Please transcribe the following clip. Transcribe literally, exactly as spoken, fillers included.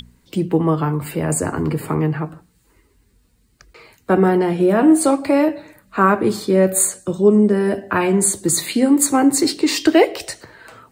die Bumerang-Ferse angefangen habe. Bei meiner Herrensocke habe ich jetzt Runde eins bis vierundzwanzig gestrickt